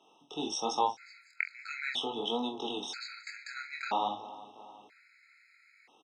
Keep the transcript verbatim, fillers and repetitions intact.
앞에 있어서 줄 여주님들이 있어. 아,